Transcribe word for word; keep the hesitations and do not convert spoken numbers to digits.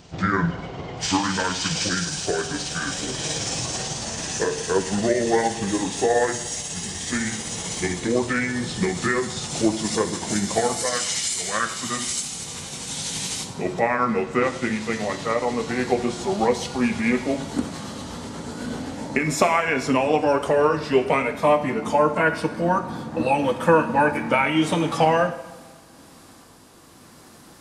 Being very nice and clean inside this vehicle. As we roll around to the other side, you can see no door dings, no dents. Of course, this has a clean Carfax, no accidents, no fire, no theft, anything like that on the vehicle. This is a rust-free vehicle. Inside, as in all of our cars, you'll find a copy of the Carfax report along with current market values on the car.